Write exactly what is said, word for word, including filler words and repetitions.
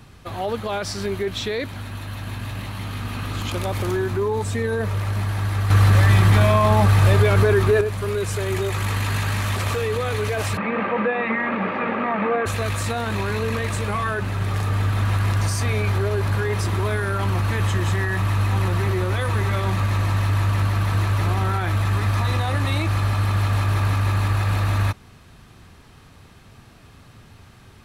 All the glass is in good shape. Let's check out the rear duals here. There you go. Maybe I better get it from this angle. I'll tell you what, we got a beautiful day here in the Pacific Northwest. That sun really makes it hard to see. Really creates a glare on the pictures here on the video. There we go. All right, pretty clean underneath.